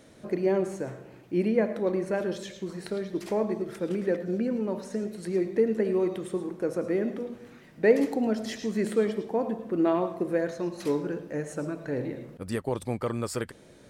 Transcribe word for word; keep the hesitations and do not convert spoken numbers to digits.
A criança iria atualizar as disposições do Código de Família de mil novecentos e oitenta e oito sobre o casamento, bem como as disposições do Código Penal que versam sobre essa matéria. De acordo com Carolina Cerqueira,